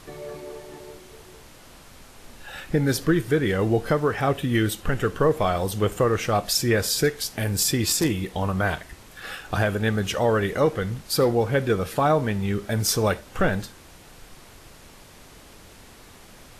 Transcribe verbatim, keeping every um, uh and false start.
In this brief video, we'll cover how to use printer profiles with Photoshop C S six and C C on a Mac. I have an image already open, so we'll head to the File menu and select Print,